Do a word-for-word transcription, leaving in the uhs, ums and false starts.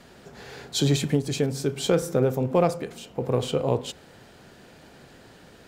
trzydzieści pięć tysięcy przez telefon po raz pierwszy. Poproszę o